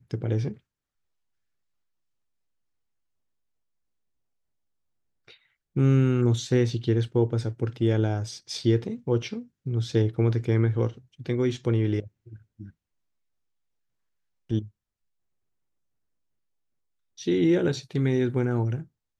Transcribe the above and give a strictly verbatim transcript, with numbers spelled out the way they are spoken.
¿Te parece? Mm, no sé, si quieres puedo pasar por ti a las siete, ocho. No sé, cómo te quede mejor. Yo tengo disponibilidad. Y- Sí, a las siete y media es buena hora.